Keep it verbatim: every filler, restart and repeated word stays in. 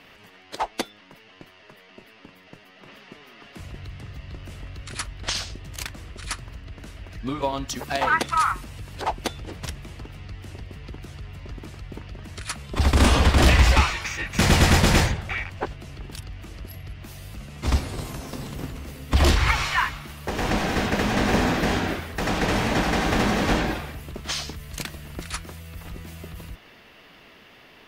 Move on to A.